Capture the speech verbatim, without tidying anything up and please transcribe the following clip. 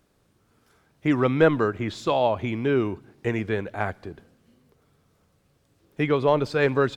He remembered, he saw, he knew, and he then acted. He goes on to say in verse